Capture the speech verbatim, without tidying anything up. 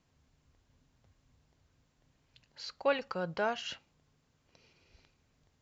сколько дашь